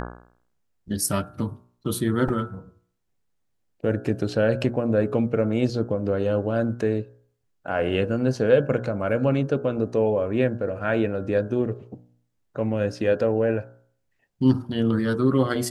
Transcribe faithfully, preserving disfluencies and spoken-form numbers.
Exacto, eso sí es verdad. Porque tú sabes que cuando hay compromiso, cuando hay aguante, ahí es donde se ve, porque amar es bonito cuando todo va bien, pero ay, en los días duros, como decía tu abuela. Mm, en los días duros ahí